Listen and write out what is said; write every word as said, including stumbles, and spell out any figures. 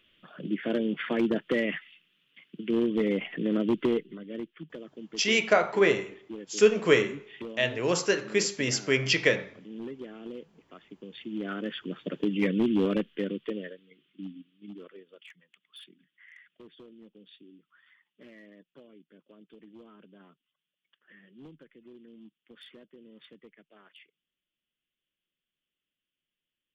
di fare un fai da te dove non avete magari tutta la competenza. Chi Kak Kueh, Sun Kueh, and roasted crispy spring chicken. Ad un legale e farsi consigliare sulla strategia migliore per ottenere il miglior risarcimento possibile. Questo è il mio consiglio. Eh, poi per quanto riguarda, eh, non perché voi non possiate o non siete capaci,